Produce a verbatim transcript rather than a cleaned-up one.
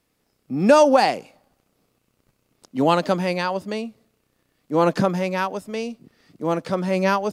No way. You want to come hang out with me? You want to come hang out with me? You want to come hang out with me?